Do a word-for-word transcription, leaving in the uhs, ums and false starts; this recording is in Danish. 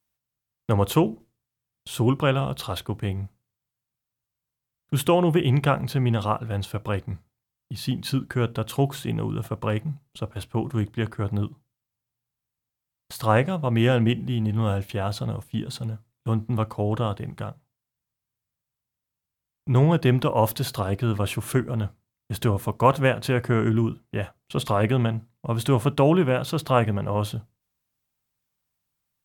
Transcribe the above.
Nummer to. Solbriller og træskopenge. Du står nu ved indgangen til mineralvandsfabrikken. I sin tid kørte der trucks ind og ud af fabrikken, så pas på, du ikke bliver kørt ned. Strejker var mere almindelige i nitten halvfjerdserne og firserne. Lunden var kortere dengang. Nogle af dem, der ofte strejkede, var chaufførerne. Hvis det var for godt vejr til at køre øl ud, ja, så strejkede man. Og hvis det var for dårligt vejr, så strejkede man også.